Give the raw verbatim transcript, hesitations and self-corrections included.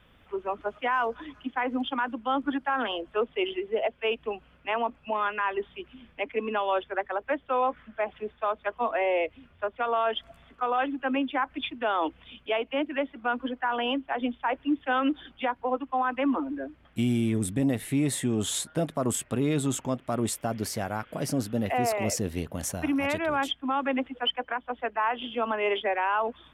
inclusão social, que faz um chamado banco de talentos, ou seja, é feito, né, uma, uma análise, né, criminológica daquela pessoa, com perfil socio, é, sociológico, psicológico e também de aptidão. E aí dentro desse banco de talentos a gente sai pensando de acordo com a demanda. E os benefícios, tanto para os presos quanto para o estado do Ceará, quais são os benefícios é, que você vê com essa Primeiro, atitude? Eu acho que o maior benefício acho que é para a sociedade de uma maneira geral,